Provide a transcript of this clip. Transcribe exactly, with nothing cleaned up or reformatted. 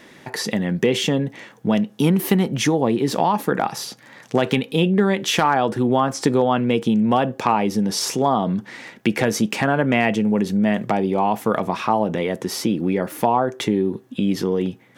and ambition when infinite joy is offered us. Like an ignorant child who wants to go on making mud pies in the slum because he cannot imagine what is meant by the offer of a holiday at the sea. We are far too easily